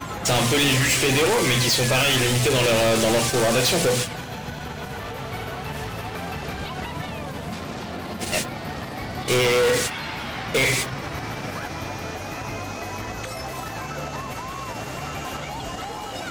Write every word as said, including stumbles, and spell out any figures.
C'est un peu les juges fédéraux, mais qui sont pareil limités dans leur, dans leur pouvoir d'action, quoi. Et... et...